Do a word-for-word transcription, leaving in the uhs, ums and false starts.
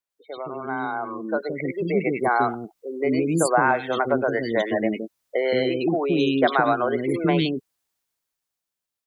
Dicevano una cosa incredibile che si chiama Denis Sauvage, una cosa del genere, eh, in cui chiamavano dei film